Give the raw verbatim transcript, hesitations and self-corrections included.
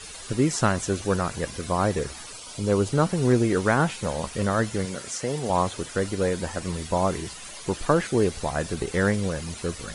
For these sciences were not yet divided, and there was nothing really irrational in arguing that the same laws which regulated the heavenly bodies were partially applied to the erring limbs or brain.